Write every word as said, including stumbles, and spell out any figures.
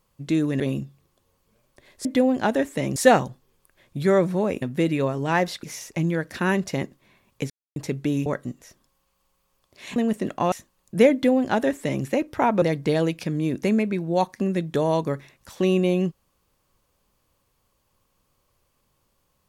do in a dream. So doing other things. So your voice, a video, a live stream, and your content is going to be important. With an audience, they're doing other things. They probably their daily commute. They may be walking the dog or cleaning.